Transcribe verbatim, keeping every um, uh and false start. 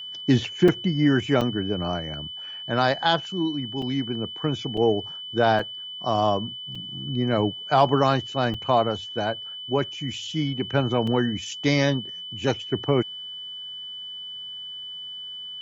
is fifty years younger than I am. And I absolutely believe in the principle that, um, you know, Albert Einstein taught us that what you see depends on where you stand juxtaposed